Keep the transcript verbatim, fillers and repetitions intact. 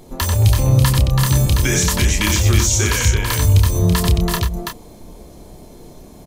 This bitch is for sale.